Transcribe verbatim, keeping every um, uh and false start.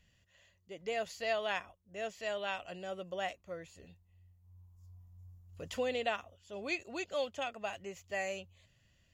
that they'll sell out. They'll sell out another black person for twenty dollars. So we we gonna talk about this thing.